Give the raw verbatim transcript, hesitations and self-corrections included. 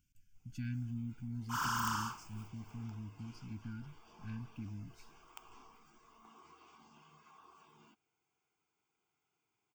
Jan wrote music and lyrics and performed vocals, guitar, and keyboards.